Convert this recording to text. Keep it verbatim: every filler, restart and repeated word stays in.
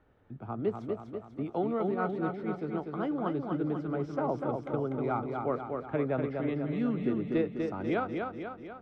The owner of the ox in the tree says, no, I want to do the mitzvah myself of killing the ox or cutting down the tree, and you did it, Sanya.